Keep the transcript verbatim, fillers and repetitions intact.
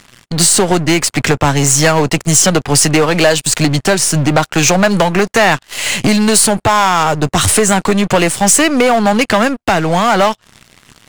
de se rôder, explique le Parisien, aux techniciens de procéder au réglage, puisque les Beatles se débarquent le jour même d'Angleterre. Ils ne sont pas de parfaits inconnus pour les Français, mais on n'en est quand même pas loin. Alors,